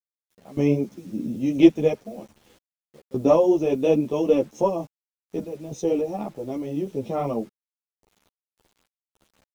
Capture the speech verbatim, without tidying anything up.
I mean, you get to that point. For those that doesn't go that far, it doesn't necessarily happen. I mean, you can kind of